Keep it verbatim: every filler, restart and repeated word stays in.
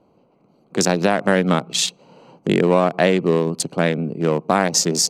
because I doubt very much that you are able to claim that your biases